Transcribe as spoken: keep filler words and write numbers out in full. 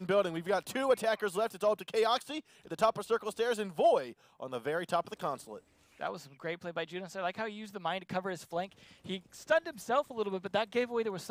building. We've got two attackers left. It's all to Kaoxy at the top of Circle Stairs and Voy on the very top of the consulate. That was some great play by Junos. I like how he used the mine to cover his flank. He stunned himself a little bit, but that gave away there was